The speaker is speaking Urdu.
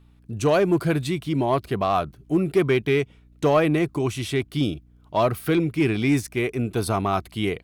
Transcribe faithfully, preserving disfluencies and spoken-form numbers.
جوئے مکھرجی کی موت کے بعد ان کے بیٹے ٹوئے نے کوششیں کیں اور فلم کی ریلیز کے انتظامات کیے۔